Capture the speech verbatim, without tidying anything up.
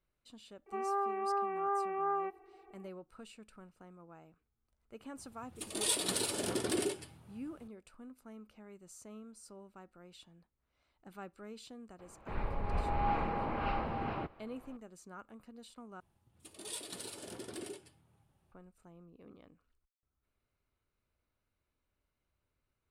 relationship, these fears cannot survive, and they will push your twin flame away. They can't survive because you and your twin flame carry the same soul vibration, a vibration that is unconditional love. Anything that is not unconditional love, twin flame union.